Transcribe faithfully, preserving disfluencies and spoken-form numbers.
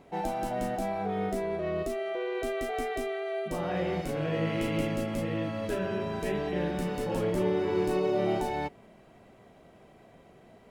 My grace is sufficient for you.